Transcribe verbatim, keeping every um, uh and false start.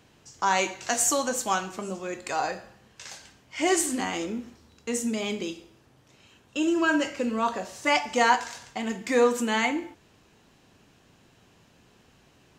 I, I saw this one from the word go. His name is Mandy. Anyone that can rock a fat gut and a girl's name,